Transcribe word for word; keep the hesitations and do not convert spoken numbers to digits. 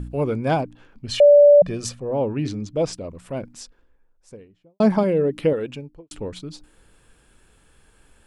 More than that, Monsieur is, for all reasons, best out of France. Say, shall I hire a carriage and post horses?